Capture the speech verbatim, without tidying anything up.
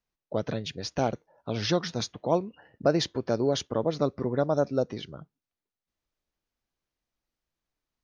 Quatre anys més tard, als Jocs d'Estocolm, va disputar dues proves del programa d'atletisme.